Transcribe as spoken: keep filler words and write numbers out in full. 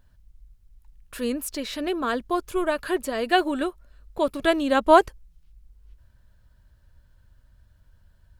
Train স্টেশনে মালপত্র রাখার জায়গাগুলো কতটা নিরাপদ?